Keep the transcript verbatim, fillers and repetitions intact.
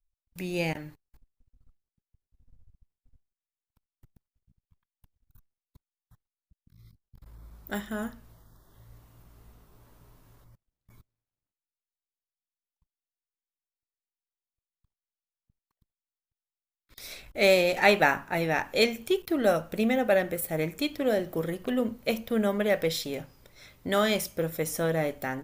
Bien. Ajá. Eh, ahí va, ahí va. El título, primero para empezar, el título del currículum es tu nombre y apellido. No es profesora de tanto.